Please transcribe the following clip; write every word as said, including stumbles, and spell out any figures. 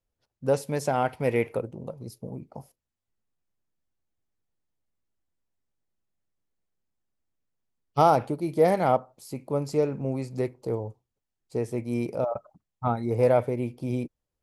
दस में से आठ में रेट कर दूंगा इस मूवी को। हाँ, क्योंकि क्या है ना, आप सिक्वेंशियल मूवीज देखते हो, जैसे कि अ, हाँ, ये हेरा फेरी की